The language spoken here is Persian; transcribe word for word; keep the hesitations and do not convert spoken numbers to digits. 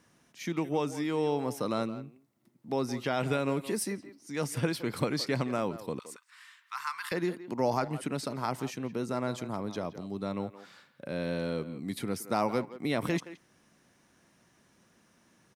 شلوغ بازی و مثلا بازی کردن و کسی زیاد سرش به کارش گرم نبود خلاصه و همه خیلی راحت میتونستن حرفشون رو بزنن چون همه جوان بودن و میتونست در واقع میگم خیلی